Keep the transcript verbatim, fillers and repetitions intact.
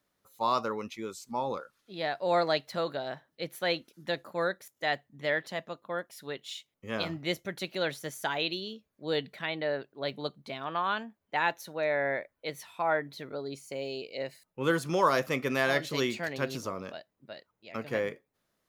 father when she was smaller. Yeah, or like Toga. It's like the quirks that their type of quirks, which yeah. in this particular society would kind of like look down on. That's where it's hard to really say if. Well, there's more, I think, and that actually touches evil, on it. But, but yeah. Okay.